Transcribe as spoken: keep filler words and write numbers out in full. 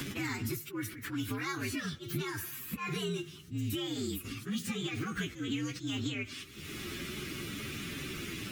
Yeah, just works for twenty-four hours. It's now seven days. Let me tell you guys real quick what you're looking at here.